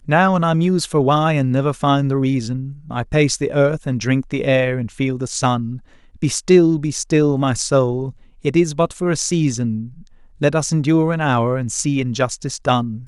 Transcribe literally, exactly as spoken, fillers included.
Now when I muse for why and never find the reason, I pace the earth and drink the air and feel the sun. Be still, be still, my soul, it is but for a season. Let us endure an hour and see injustice done.